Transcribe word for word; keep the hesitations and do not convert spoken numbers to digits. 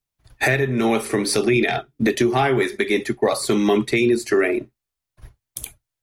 Headed north from Salina, the two highways begin to cross some mountainous terrain.